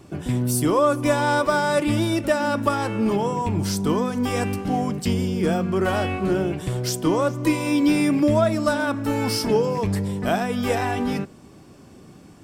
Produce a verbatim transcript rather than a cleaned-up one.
Все говорит об одном, что нет пути обратно, что ты не мой лопушок, а я не